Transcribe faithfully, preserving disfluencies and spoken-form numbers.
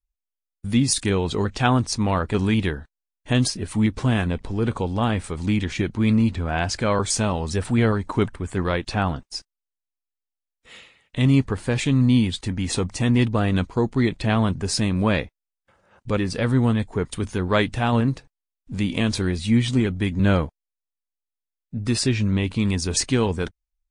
These skills or talents mark a leader. Hence, if we plan a political life of leadership, we need to ask ourselves if we are equipped with the right talents. Any profession needs to be subtended by an appropriate talent the same way. But is everyone equipped with the right talent? The answer is usually a big no. Decision-making is a skill that